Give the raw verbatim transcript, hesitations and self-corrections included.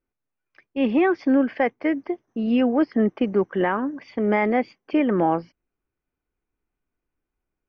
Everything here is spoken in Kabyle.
Ihi snulfant-d yiwet n tiddukla, semman-as Tilmuz.